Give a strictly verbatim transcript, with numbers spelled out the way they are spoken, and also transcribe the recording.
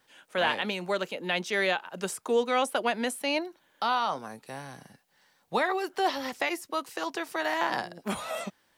for that. Right. I mean, we're looking at Nigeria, the schoolgirls that went missing. Oh, my God. Where was the Facebook filter for that?